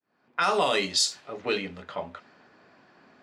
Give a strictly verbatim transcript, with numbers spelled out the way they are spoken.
allies of William the Conqueror.